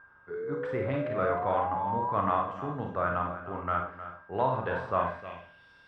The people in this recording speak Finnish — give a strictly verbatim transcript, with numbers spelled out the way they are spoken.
yksi henkilö, joka on mukana sunnuntaina, kun Lahdessa